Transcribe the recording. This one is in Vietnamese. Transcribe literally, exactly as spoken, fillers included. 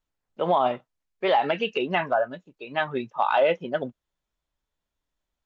Đúng rồi, với lại mấy cái kỹ năng gọi là mấy cái kỹ năng huyền thoại ấy, thì nó cũng